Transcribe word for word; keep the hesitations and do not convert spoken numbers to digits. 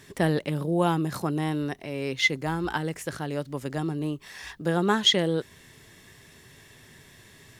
על אירוע מכונן שגם אלכס צריכה להיות בו וגם אני, ברמה של